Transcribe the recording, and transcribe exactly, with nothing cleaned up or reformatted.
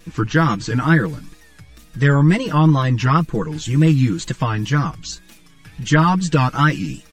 for jobs in Ireland. There are many online job portals you may use to find jobs. Jobs dot I E